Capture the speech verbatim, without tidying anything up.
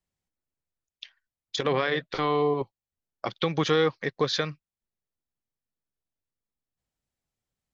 चलो भाई, तो अब तुम पूछो एक क्वेश्चन।